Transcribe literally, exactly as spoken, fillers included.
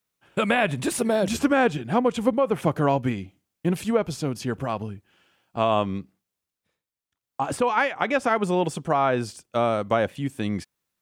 Imagine, just imagine. Just imagine how much of a motherfucker I'll be in a few episodes here, probably. Um, uh, so I, I guess I was a little surprised uh, by a few things.